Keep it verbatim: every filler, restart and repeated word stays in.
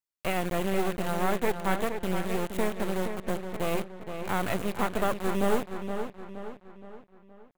And I know you're working on a lot of great projects, and maybe you'll share some of those with us today. Um, as we talk about remote